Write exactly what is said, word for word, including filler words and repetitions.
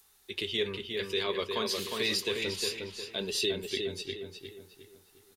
You can hear them if they have a constant phase difference and the same frequency.